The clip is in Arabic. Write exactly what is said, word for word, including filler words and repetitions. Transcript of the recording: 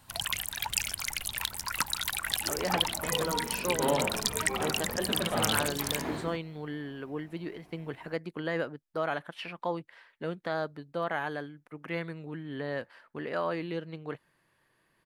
او اي حاجه تستخدمها للشغل. اه لو انت هتقدم مثلا على الديزاين وال... والفيديو اديتنج والحاجات دي كلها، يبقى بتدور على كارت شاشه قوي. لو انت بتدور على البروجرامينج وال والاي اي ليرنينج